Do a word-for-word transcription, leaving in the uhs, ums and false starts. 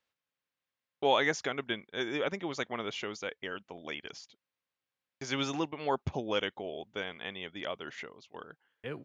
Well, I guess Gundam didn't. I think it was like one of the shows that aired the latest, because it was a little bit more political than any of the other shows were. It